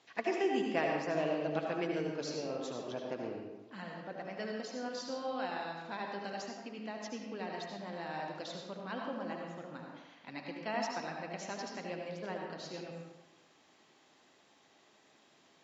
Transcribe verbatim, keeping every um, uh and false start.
A què es dedica, Isabel, el Departament d'Educació del S O, exactament? El Departament d'Educació del S O fa totes les activitats vinculades tant a l'educació formal com a la no formal. En aquest cas, parlant de casals, estaríem dins de l'educació no formal.